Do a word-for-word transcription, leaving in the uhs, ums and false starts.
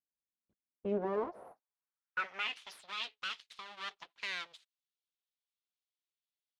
Euros. And marches right back toward the palms.